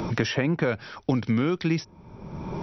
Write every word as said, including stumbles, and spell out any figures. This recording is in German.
Geschenke und möglichst